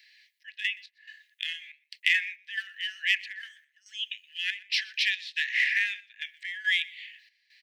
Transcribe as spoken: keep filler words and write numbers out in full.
for things. Um, and there are entire worldwide churches that have a very